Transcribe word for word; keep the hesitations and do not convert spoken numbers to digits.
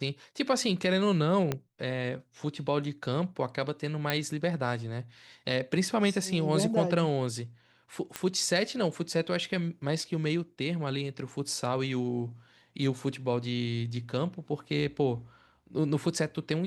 Sim. Tipo assim, querendo ou não, é, futebol de campo acaba tendo mais liberdade, né? É, principalmente assim, Sim, onze contra verdade. onze. Fu Fut7 não, Fut7 eu acho que é mais que o meio termo ali entre o futsal e o, e o futebol de, de campo, porque, pô, no, no Fut7 tu tem um